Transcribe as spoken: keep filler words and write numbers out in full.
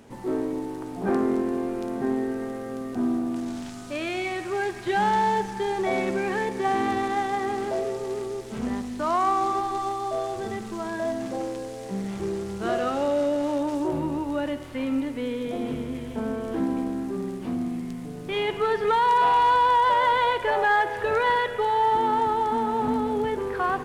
It was just a neighborhood dance, that's all that it was. But oh, what it seemed to be. It was like a masquerade ball with